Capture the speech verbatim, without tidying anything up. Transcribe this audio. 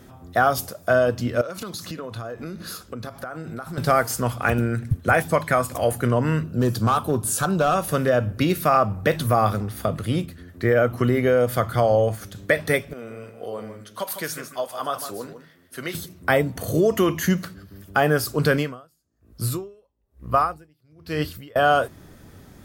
erst äh, die Eröffnungskeynote halten und habe dann nachmittags noch einen Live-Podcast aufgenommen mit Marco Zander von der BEFA Bettwarenfabrik. Der Kollege verkauft Bettdecken und Kopfkissen auf Amazon. Für mich ein Prototyp eines Unternehmers. So wahnsinnig mutig, wie er